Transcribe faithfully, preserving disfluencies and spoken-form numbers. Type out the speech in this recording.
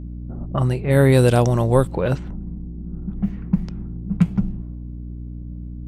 on the area that I want to work with.